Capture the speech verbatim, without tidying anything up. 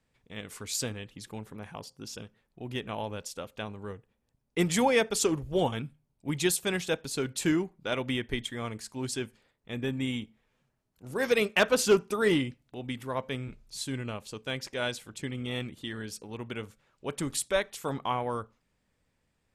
and for Senate. He's going from the House to the Senate. We'll get into all that stuff down the road. Enjoy episode one. We just finished episode two. That'll be a Patreon exclusive. And then the riveting episode three will be dropping soon enough. So thanks, guys, for tuning in. Here is a little bit of what to expect from our